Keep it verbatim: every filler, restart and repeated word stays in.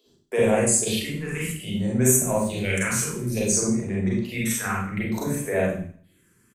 Bereits bestehende Richtlinien müssen auf ihre rasche Umsetzung in den Mitgliedstaaten geprüft werden.